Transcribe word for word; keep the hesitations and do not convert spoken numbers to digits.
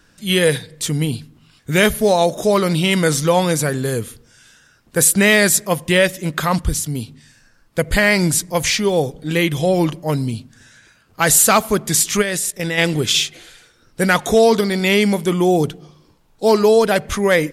ear to me. Therefore I'll call on him as long as I live. The snares of death encompassed me. The pangs of Sheol laid hold on me. I suffered distress and anguish. Then I called on the name of the Lord. O Lord, I pray,